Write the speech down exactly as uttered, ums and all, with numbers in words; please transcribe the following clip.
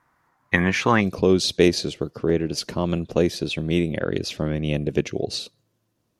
Initially enclosed spaces were created as common places or meeting areas for many individuals.